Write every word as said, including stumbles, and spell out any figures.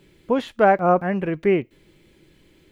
Push back up and repeat.